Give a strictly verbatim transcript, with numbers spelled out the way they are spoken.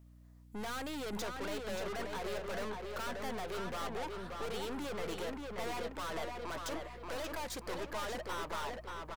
நானி என்ற புனைப்பெயருடன் அறியப்படும் காட்ட நவீன் பாபு ஒரு இந்திய நடிகர், தயாரிப்பாளர் மற்றும் தொலைக்காட்சி தொகுப்பாளர் ஆவார்.